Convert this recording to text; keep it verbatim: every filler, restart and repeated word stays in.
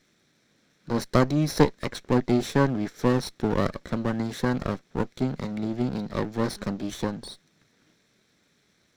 The study said exploitation refers to a combination of working and living in adverse conditions.